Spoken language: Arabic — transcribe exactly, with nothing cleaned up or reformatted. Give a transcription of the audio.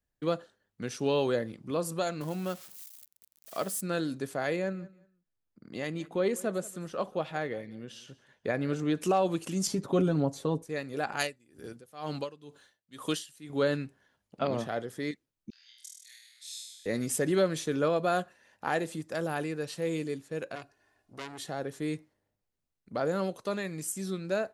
ايوه، مش واو يعني. بلس بقى ان هم ارسنال دفاعيا يعني كويسه، بس مش اقوى حاجه يعني. مش يعني مش بيطلعوا بكلين شيت كل الماتشات يعني، لا عادي دفاعهم برضو بيخش فيه جوان ومش اه. عارف ايه. يعني سليبة مش اللي هو بقى عارف يتقال عليه ده شايل الفرقة، ده مش عارف ايه. بعدين انا مقتنع ان السيزون ده